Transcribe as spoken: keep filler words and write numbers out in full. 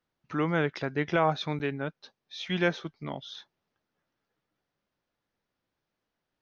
Le diplôme avec la déclaration des notes suit la soutenance.